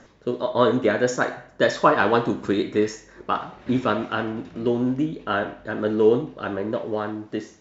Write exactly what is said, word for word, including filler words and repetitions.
so on the other side that's why I want to create this but if I'm I'm lonely I'm I'm alone I might not want this